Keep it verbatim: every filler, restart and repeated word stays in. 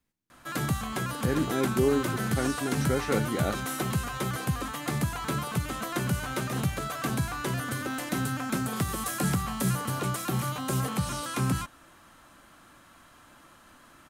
Am I going to find my treasure? He asked.